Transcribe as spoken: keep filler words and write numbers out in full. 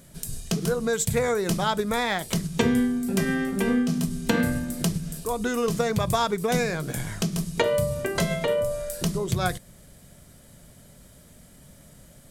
Little Miss Terry and Bobby Mack. Gonna do a little thing by Bobby Bland. It goes like